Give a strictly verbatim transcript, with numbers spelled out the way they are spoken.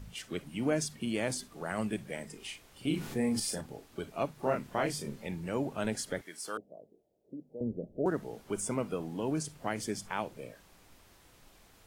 with U S P S Ground Advantage. Keep things simple with upfront pricing and no unexpected surcharges. Keep things affordable with some of the lowest prices out there.